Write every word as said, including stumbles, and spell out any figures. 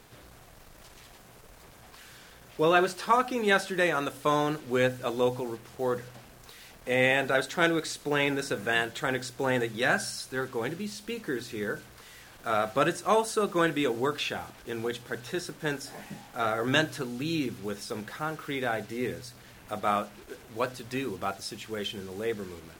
Well, I was talking yesterday on the phone with a local reporter, and I was trying to explain this event, trying to explain that, yes, there are going to be speakers here, uh, but it's also going to be a workshop in which participants uh, are meant to leave with some concrete ideas about what to do about the situation in the labor movement.